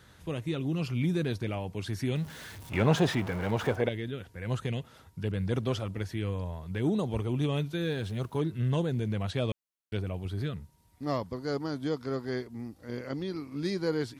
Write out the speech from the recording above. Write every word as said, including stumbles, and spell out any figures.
Por aquí algunos líderes de la oposición. Yo no sé si tendremos que hacer aquello, esperemos que no, de vender dos al precio de uno, porque últimamente, señor Coll, no venden demasiado desde la oposición. No, porque además yo creo que eh, a mí líderes